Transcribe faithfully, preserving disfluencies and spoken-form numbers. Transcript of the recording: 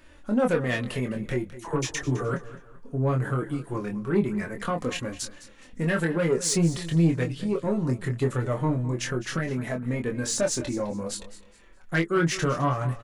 Another man came and paid court to her, one her equal in breeding and accomplishments. In every way it seemed to me that he only could give her the home which her training had made a necessity almost. I urged her on,